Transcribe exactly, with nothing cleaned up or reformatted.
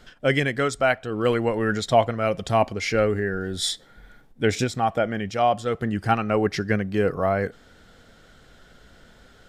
Again, it goes back to really what we were just talking about at the top of the show here is there's just not that many jobs open. You kind of know what you're going to get, right?